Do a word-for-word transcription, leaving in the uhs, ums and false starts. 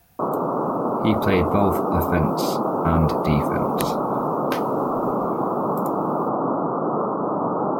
He played both offense and defense.